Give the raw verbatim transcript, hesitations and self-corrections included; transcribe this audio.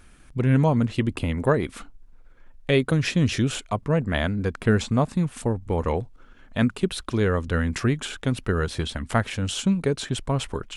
But in a moment he became grave. A conscientious, upright man that cares nothing for Bodo and keeps clear of their intrigues, conspiracies, and factions soon gets his passports.